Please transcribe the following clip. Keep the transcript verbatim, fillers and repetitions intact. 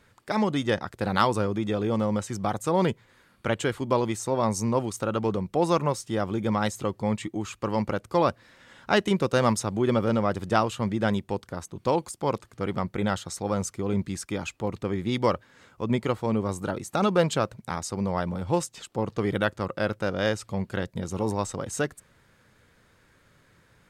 Kam odíde, ak teda naozaj odíde Lionel Messi z Barcelony? Prečo je futbalový Slovan znovu stredobodom pozornosti a v Lige majstrov končí už v prvom predkole? Aj týmto témam sa budeme venovať v ďalšom vydaní podcastu Talksport, ktorý vám prináša Slovenský olympijský a športový výbor. Od mikrofónu vás zdraví Stano Benčat a so mnou aj môj host, športový redaktor er té vé es, konkrétne z rozhlasovej sekcie.